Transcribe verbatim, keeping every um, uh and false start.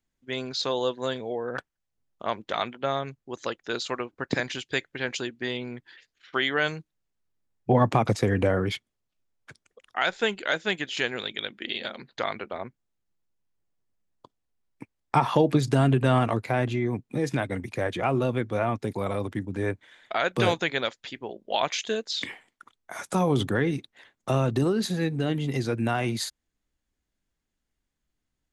being solo leveling or um Dandadan, with like the sort of pretentious pick potentially being Frieren. Or Apothecary Diaries. I think I think it's genuinely going to be um Dandadan. I hope it's Dandadan or Kaiju. It's not going to be Kaiju. I love it, but I don't think a lot of other people did. I don't But think enough people watched it. I thought it was great. Uh, Delicious in Dungeon is a nice